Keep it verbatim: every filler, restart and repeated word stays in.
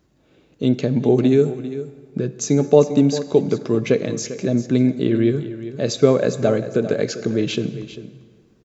In Cambodia, the Singapore team scoped the project and sampling area, as well as directed the excavation.